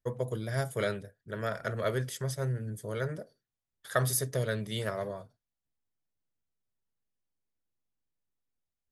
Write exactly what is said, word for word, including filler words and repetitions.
اوروبا كلها في هولندا، انما انا ما قابلتش مثلا في هولندا خمسة ستة هولنديين على بعض.